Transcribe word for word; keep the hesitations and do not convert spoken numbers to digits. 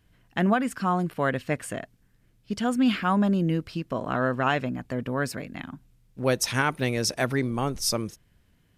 and what he's calling for to fix it. He tells me how many new people are arriving at their doors right now. What's happening is every month some